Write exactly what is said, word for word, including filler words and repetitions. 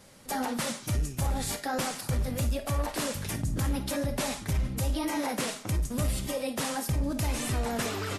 Bola shokolad xuddi videoklip. Mani keladi degan aladi. Bo'sh kerak emas u daj soladi.